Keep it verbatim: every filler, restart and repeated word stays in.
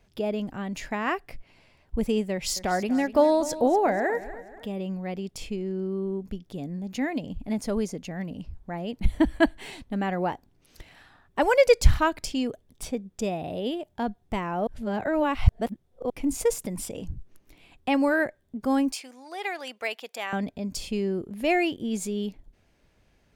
getting on track with either starting, starting their goals, their goals or, or getting ready to begin the journey. And it's always a journey, right? No matter what. I wanted to talk to you today about consistency. And we're going to literally break it down into very easy